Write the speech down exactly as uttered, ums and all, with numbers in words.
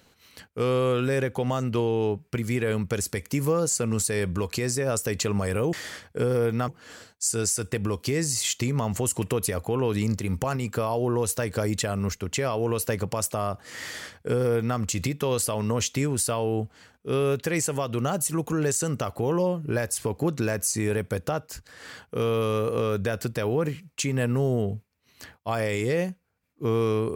Le recomand o privire în perspectivă, să nu se blocheze, asta e cel mai rău. Să, să te blochezi, știm, am fost cu toții acolo, intri în panică, aolo, stai că aici nu știu ce, aolo, stai că pe asta n-am citit-o sau nu știu, sau trebuie să vă adunați, lucrurile sunt acolo, le-ați făcut, le-ați repetat de atâtea ori, cine nu, aia e.